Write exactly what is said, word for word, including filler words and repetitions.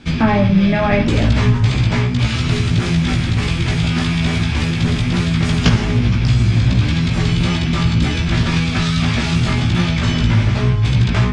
I have no idea.